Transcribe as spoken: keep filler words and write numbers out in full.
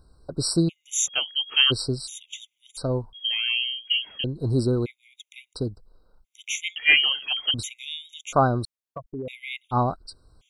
at the scene so in, in his early triumphs of the art